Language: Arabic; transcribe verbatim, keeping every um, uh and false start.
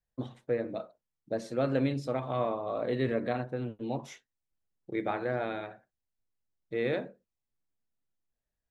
حرفيا بقى. بس الواد لامين صراحة قدر يرجعنا تاني الماتش. وبعدها إيه؟